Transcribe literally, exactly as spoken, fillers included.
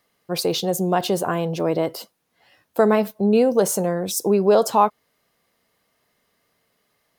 conversation as much as I enjoyed it. For my new listeners, we will talk